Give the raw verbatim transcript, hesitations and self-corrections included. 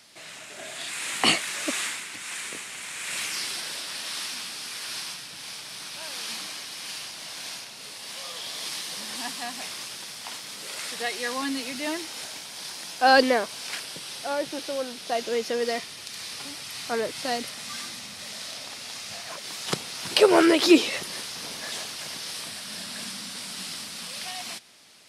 Is that your one that you're doing? Uh, no. Oh, it's just the one sideways over there. On that side. Come on, Nikki!